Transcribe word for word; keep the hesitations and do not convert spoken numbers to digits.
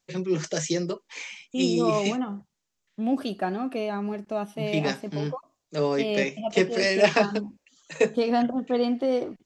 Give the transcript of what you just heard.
ejemplo, lo está haciendo. Sí, y... o, bueno, Mújica, ¿no? Que ha muerto hace, hace poco. Mm. Oh, eh, qué, qué pena. Qué gran referente